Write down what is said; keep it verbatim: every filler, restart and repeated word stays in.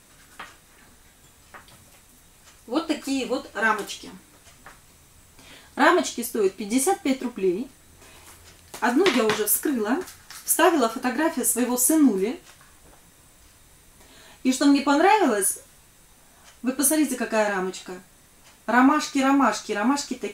Вот такие вот рамочки. Рамочки стоят пятьдесят пять рублей. Одну я уже вскрыла, вставила фотографию своего сынули. И что мне понравилось, вы посмотрите, какая рамочка. Ромашки, ромашки, ромашки такие.